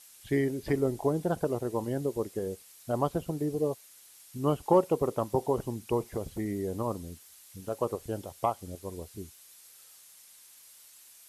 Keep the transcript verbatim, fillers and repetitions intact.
Si, si lo encuentras, te lo recomiendo porque además es un libro, no es corto, pero tampoco es un tocho así enorme. Tendrá cuatrocientas páginas o algo así.